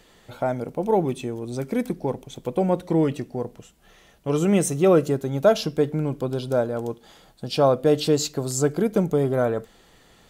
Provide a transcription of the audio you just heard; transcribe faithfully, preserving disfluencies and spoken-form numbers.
Хаммер. Попробуйте вот закрытый корпус, а потом откройте корпус. Но, разумеется, делайте это не так, что пять минут подождали, а вот сначала пять часиков с закрытым поиграли.